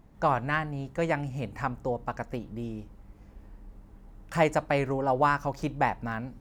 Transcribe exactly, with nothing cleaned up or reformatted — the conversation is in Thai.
ก่อนหน้านี้ก็ยังเห็นทำตัวปกติดีใครจะไปรู้ละว่าเขาคิดแบบนั้น